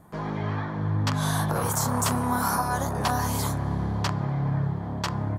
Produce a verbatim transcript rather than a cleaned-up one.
Reach into my heart at night.